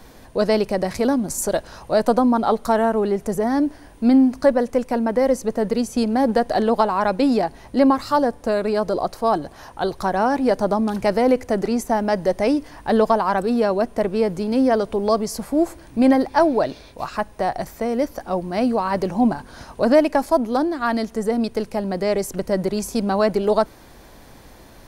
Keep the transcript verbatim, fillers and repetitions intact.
وذلك داخل مصر. ويتضمن القرار الالتزام من قبل تلك المدارس بتدريس مادة اللغة العربية لمرحلة رياض الأطفال. القرار يتضمن كذلك تدريس مادتي اللغة العربية والتربية الدينية لطلاب الصفوف من الأول وحتى الثالث أو ما يعادلهما، وذلك فضلا عن التزام تلك المدارس بتدريس مواد اللغة